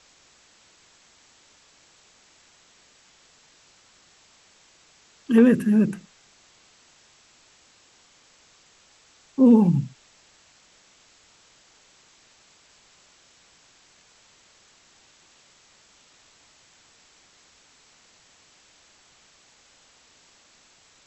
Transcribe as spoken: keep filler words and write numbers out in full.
Evet, evet. Oo,